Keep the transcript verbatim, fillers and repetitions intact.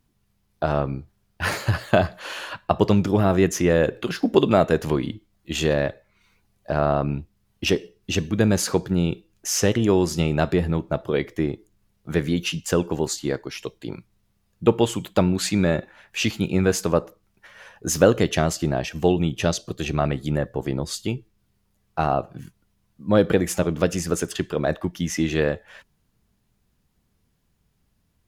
Um, a potom druhá věc je trošku podobná té tvojí, že, um, že, že budeme schopni seriózněji naběhnout na projekty ve větší celkovosti jakožto tým. Doposud tam musíme všichni investovat z velké části náš volný čas, protože máme jiné povinnosti. A moje predikce na rok dvetisícdvadsaťtri pro Mad Cookies je, že